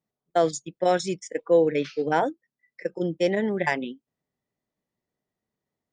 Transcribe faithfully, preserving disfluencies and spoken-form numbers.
dels dipòsits de coure i cobalt que contenen urani.